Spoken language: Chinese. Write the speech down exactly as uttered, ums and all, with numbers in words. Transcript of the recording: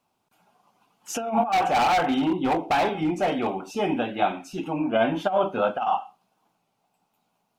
砷化钾二磷由白磷在有限的氧气中燃烧得到。